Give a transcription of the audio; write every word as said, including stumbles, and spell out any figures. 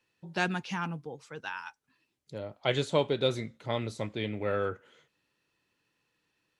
them accountable for that. Yeah, I just hope it doesn't come to something where